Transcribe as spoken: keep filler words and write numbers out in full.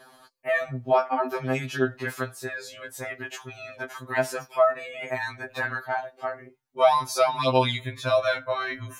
And what are the major differences, you would say, between the Progressive Party and the Democratic Party? Well, on some level, you can tell that by who